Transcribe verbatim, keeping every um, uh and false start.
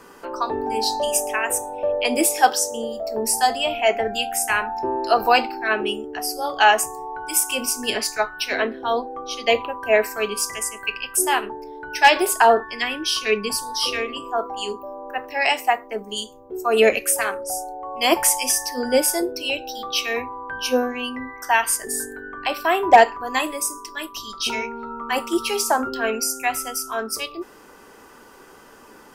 accomplish these tasks, and this helps me to study ahead of the exam to avoid cramming, as well as this gives me a structure on how should I prepare for this specific exam. Try this out, and I am sure this will surely help you prepare effectively for your exams. Next is to listen to your teacher during classes. I find that when I listen to my teacher, my teacher sometimes stresses on certain